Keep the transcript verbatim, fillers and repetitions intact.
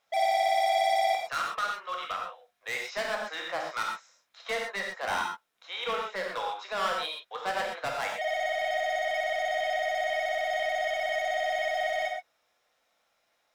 さんばん乗り場を列車が通過します。危険ですから、黄色い線の内側にお下がりください。